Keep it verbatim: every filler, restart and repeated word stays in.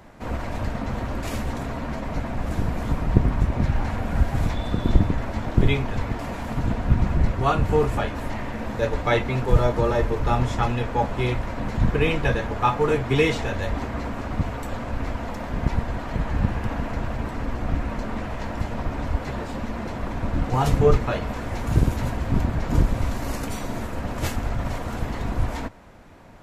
Printer one four five, দেখো piping করা, গলায় বোতাম, সামনে পকেট, প্রিন্টটা দেখো, কাপড়ের গ্লেজটা দেখো। One four five.